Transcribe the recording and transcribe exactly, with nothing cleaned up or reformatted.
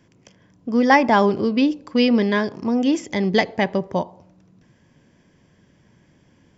Gulai Daun Ubi Kuih Manggis and Black Pepper Pork